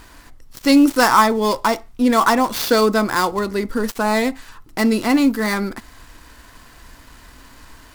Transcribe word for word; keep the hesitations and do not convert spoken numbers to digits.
things that I will, I you know, I don't show them outwardly per se, and the Enneagram